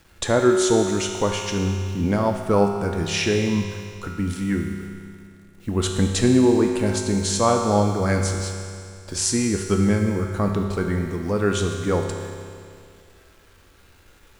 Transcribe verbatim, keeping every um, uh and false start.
Tattered soldier's question, he now felt that his shame could be viewed. He was continually casting sidelong glances to see if the men were contemplating the letters of guilt